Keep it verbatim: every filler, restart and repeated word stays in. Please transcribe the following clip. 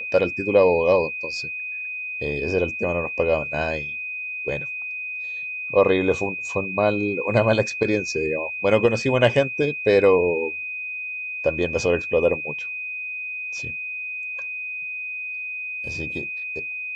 optar al título de abogado, entonces eh, ese era el tema, no nos pagaban nada y bueno, horrible, fue, un- fue un mal, una mala experiencia, digamos. Bueno, conocí buena gente, pero también me sobreexplotaron mucho, sí. Así que...